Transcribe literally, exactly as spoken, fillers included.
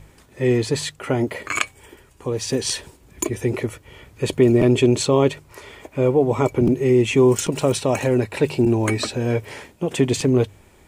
is this crank pulley sits. If you think of this being the engine side, uh, what will happen is you'll sometimes start hearing a clicking noise, uh, not too dissimilar